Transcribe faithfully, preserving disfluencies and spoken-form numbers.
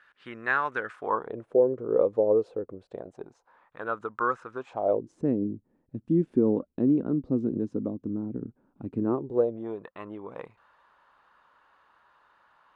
He now, therefore, informed her of all the circumstances, and of the birth of the child, saying, "If you feel any unpleasantness about the matter, I cannot blame you in any way."